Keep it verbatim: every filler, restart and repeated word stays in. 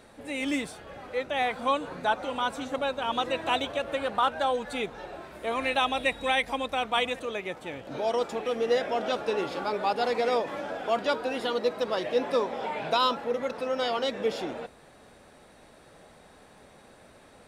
যে ইলিশ এটা এখন জাতীয় মাছ হিসেবে আমাদের তালিকা থেকে বাদ দেওয়া উচিত। এখন এটা আমাদের ক্রয় ক্ষমতার বাইরে চলে গেছে। বড় ছোট মিলে পর্যাপ্ত ইলিশ এবং বাজারে গেলেও পর্যাপ্ত ইলিশ আমরা দেখতে পাই, কিন্তু দাম পূর্বের তুলনায় অনেক বেশি।